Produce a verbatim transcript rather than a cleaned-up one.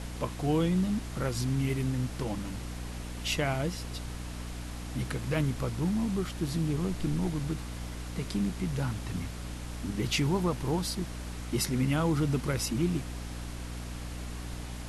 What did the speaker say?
спокойным, размеренным тоном. Часть. Никогда не подумал бы, что землеройки могут быть такими педантами. Для чего вопросы, если меня уже допросили?